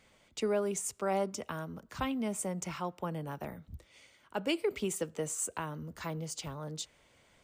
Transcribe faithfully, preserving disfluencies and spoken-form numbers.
to really spread um, kindness and to help one another. A bigger piece of this um, kindness challenge